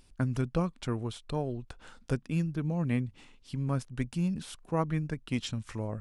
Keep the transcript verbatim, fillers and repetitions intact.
and the doctor was told that in the morning he must begin scrubbing the kitchen floor.